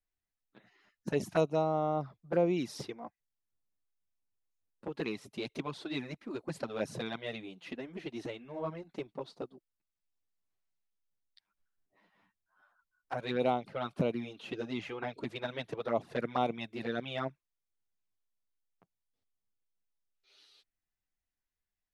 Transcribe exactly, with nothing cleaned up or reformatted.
Sei stata bravissima. Potresti, e ti posso dire di più che questa doveva essere la mia rivincita, invece ti sei nuovamente imposta tu. Arriverà anche un'altra rivincita, dici, una in cui finalmente potrò affermarmi e dire la mia?